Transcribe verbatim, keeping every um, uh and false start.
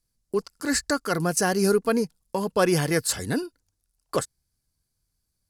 उत्कृष्ट कर्मचारीहरू पनि अपरिहार्य छैनन्? कस्तो